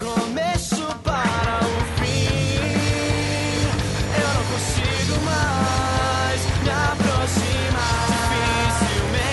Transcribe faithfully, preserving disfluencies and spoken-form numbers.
Começo para o fim, eu não consigo mais me aproximar.